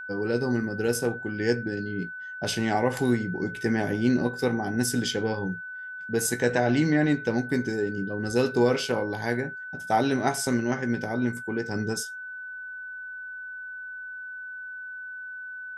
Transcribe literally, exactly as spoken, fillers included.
ولادهم المدرسة والكليات ب- يعني عشان يعرفوا يبقوا اجتماعيين أكتر مع الناس اللي شبههم. بس كتعليم يعني أنت ممكن ت... يعني لو نزلت ورشة ولا حاجة هتتعلم أحسن من واحد متعلم في كلية هندسة.